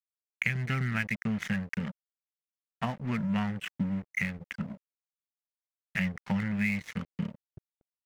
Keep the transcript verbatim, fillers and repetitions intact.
Camden Medical Center, Outward Bound School Camp two, and Conway Circle.